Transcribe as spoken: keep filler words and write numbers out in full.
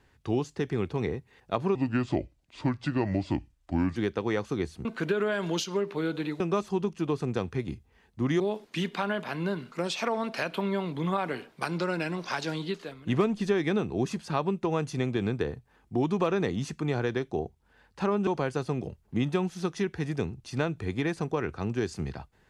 도스태핑을 통해 앞으로도 계속 솔직한 모습 보여주겠다고 약속했습니다. 그대로의 모습을 보여드리고 소득주도 성장 폐기, 누리고 비판을 받는 그런 새로운 대통령 문화를 만들어내는 과정이기 때문에 이번 기자회견은 오십사 분 동안 진행됐는데 모두 발언에 이십 분이 할애됐고 탈원전 발사 성공, 민정수석실 폐지 등 지난 백 일의 성과를 강조했습니다.